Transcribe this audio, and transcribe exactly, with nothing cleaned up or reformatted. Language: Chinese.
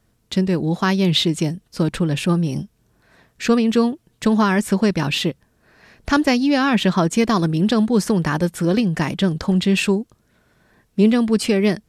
针对无花宴事件做出了说明。说明中，中华儿慈会表示，他们在一月二十号接到了民政部送达的责令改正通知书。民政部确认，